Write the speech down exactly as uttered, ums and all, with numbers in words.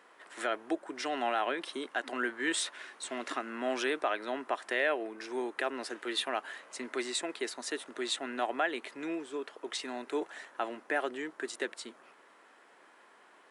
Vous verrez beaucoup de gens dans la rue qui attendent le bus, sont en train de manger par exemple par terre ou de jouer aux cartes dans cette position-là. C'est une position qui est censée être une position normale et que nous autres occidentaux avons perdu petit à petit.